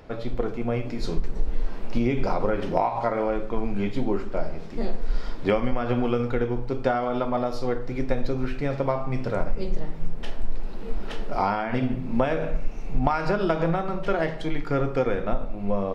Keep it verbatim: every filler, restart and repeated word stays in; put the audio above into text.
ची प्रतिमाही तीच होती की एक घाबरायची वा कारवाई करून घ्यायची गोष्ट आहे ती. जेव्हा मी माझ्या मुलांकडे बघतो त्यावेळेला मला असं वाटतं की त्यांच्या दृष्टीने आता बाप मित्र आहे. आणि माझ्या लग्नानंतर ऍक्च्युली खरं तर आहे ना